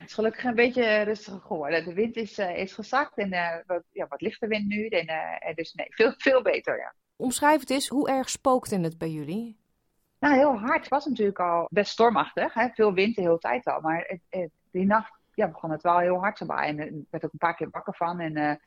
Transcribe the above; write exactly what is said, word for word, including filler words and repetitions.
Het is gelukkig een beetje rustig geworden. De wind is, uh, is gezakt en uh, wat, ja, wat lichter wind nu. En, uh, dus nee, veel, veel beter, ja. Omschrijf het eens, hoe erg spookte het bij jullie? Nou, heel hard. Het was natuurlijk al best stormachtig. Hè? Veel wind de hele tijd al. Maar het, het, die nacht ja, begon het wel heel hard te waaien. En ik werd ook een paar keer wakker van. En uh,